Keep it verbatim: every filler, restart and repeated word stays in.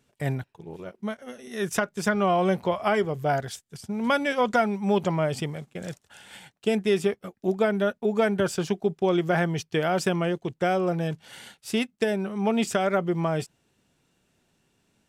ennakkoluuloja. Mä, saatte sanoa, olenko aivan väärässä tässä. No, mä nyt otan muutaman esimerkin. Että kenties Uganda, Ugandassa sukupuolivähemmistöjen asema, joku tällainen. Sitten monissa arabimaissa